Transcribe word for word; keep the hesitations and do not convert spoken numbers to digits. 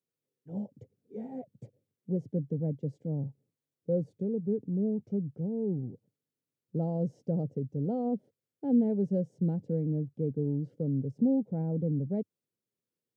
"Not yet," whispered the registrar. "There's still a bit more to go." Lars started to laugh, and there was a smattering of giggles from the small crowd in the red.